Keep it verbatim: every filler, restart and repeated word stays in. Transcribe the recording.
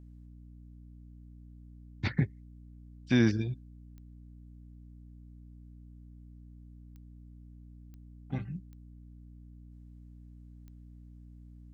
Sí, sí. Ujú.